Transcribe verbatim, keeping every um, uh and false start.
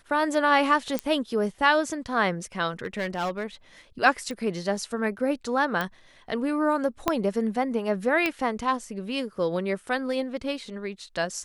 Franz and I have to thank you a thousand times, Count, returned Albert. You extricated us from a great dilemma, and we were on the point of inventing a very fantastic vehicle when your friendly invitation reached us.